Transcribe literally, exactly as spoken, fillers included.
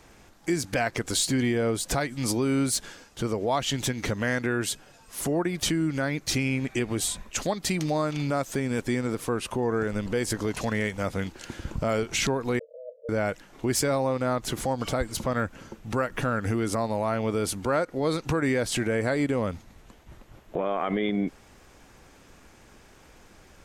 is back at the studios. Titans lose to the Washington Commanders forty-two nineteen. It was twenty-one nothing at the end of the first quarter, and then basically twenty-eight nothing uh, shortly after that. We say hello now to former Titans punter Brett Kern, who is on the line with us. Brett, wasn't pretty yesterday. How you doing? Well, I mean,